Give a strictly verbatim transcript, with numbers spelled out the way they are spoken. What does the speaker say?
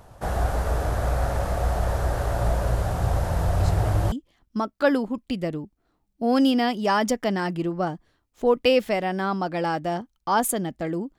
ಮಕ್ಕಳು ಹುಟ್ಟಿದರು. ಓನಿನ ಯಾಜಕನಾಗಿರುವ ಪೋಟೀಫೆರನ ಮಗಳಾದ ಆಸನತಳು